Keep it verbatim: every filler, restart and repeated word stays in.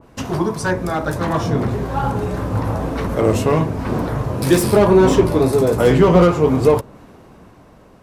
Буду писать на такой машинке. Хорошо. Без права на ошибку называется. А еще хорошо.